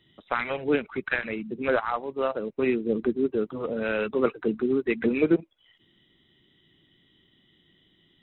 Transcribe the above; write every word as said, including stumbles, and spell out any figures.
saameyn weyn ku keenay degmada Caabudwaaq ee qoyga galgaduud gobolka galgaduud ee galmudug